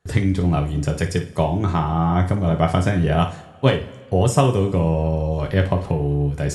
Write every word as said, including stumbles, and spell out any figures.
聽眾留言就直接講下今個禮拜發生嘅嘢啦。喂，我收到個 AirPods Pro 第